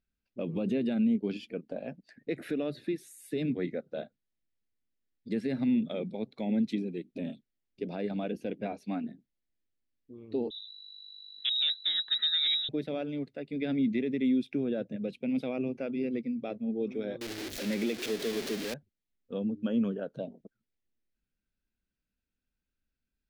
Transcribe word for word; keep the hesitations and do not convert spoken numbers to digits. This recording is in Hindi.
वजह जानने की कोशिश करता है। एक फिलॉसफी सेम वही करता है। जैसे हम अ, बहुत कॉमन चीजें देखते हैं कि भाई हमारे सर पे आसमान है, तो हम्म। कोई सवाल नहीं उठता क्योंकि हम धीरे धीरे यूज टू हो जाते हैं। बचपन में सवाल होता भी है लेकिन बाद में वो जो है हम्म। नेग्लेक्ट होते होते जो है तो मुतमईन हो जाता है।